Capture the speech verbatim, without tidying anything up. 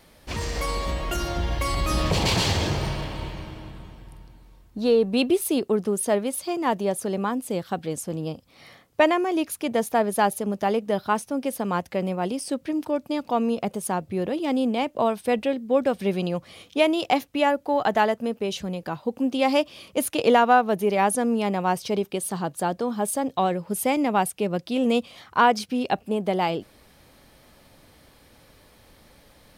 ये BBC Urdu service है। नादिया सुलेमान से खबरें सुनिए। पनामा लीक्स के दस्तावेज़ात से मुतालिक दरखास्तों की समाअत करने वाली सुप्रीम कोर्ट ने कौमी एहतसाब ब्यूरो यानी नैब और फेडरल बोर्ड ऑफ रेवेन्यू यानी एफ पी आर को अदालत में पेश होने का हुक्म दिया है। इसके अलावा वज़ीर आज़म मियां नवाज शरीफ के साहबजादों हसन और हुसैन नवाज के वकील ने आज भी अपने दलाइल